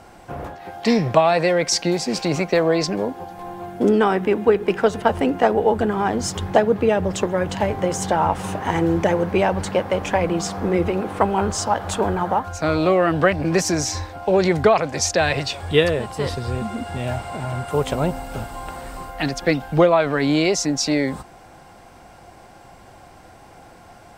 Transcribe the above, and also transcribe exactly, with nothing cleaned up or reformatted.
Do you buy their excuses? Do you think they're reasonable? No, because if I think they were organised, they would be able to rotate their staff and they would be able to get their tradies moving from one site to another. So Laura and Brenton, this is all you've got at this stage? Yeah, That's this it. is it, mm-hmm. yeah, unfortunately. But... And it's been well over a year since you